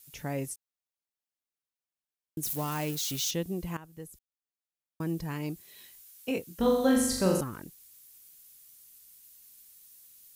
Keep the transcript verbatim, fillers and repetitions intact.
tries why she shouldn't have this one time. It, the list goes on.